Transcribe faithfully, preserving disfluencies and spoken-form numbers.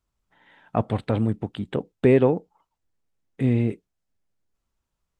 aportas muy poquito, pero eh,